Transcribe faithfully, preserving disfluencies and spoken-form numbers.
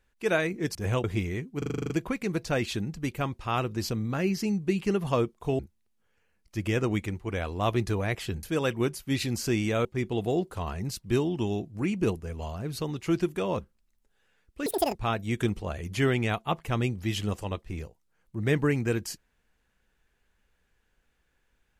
G'day, it's Dahel here with a quick invitation to become part of this amazing beacon of hope called Together We Can Put Our Love into Action. Phil Edwards, Vision C E O, people of all kinds build or rebuild their lives on the truth of God. Please consider the part you can play during our upcoming Visionathon appeal, remembering that it's